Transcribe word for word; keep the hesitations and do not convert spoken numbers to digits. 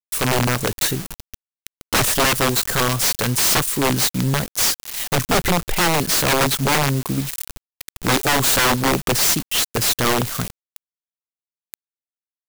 from another too. Death levels cast and sufferers unites, and weeping parents are as one in grief. We also will beseech the starry height.